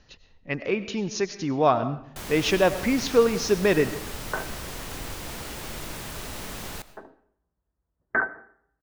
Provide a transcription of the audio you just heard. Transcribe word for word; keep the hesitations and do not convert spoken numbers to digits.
In eighteen sixty-one, they should have peacefully submitted